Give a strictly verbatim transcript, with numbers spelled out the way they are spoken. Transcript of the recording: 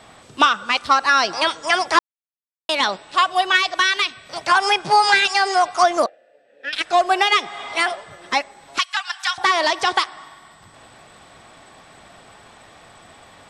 mà mày thọt ơi nhom nhom thọt rồi thọt mùi mai của ba này thọt mùi pua mai nhom nó coi nữa à con mùi nói này nhom hay con mình cho ta lấy cho ta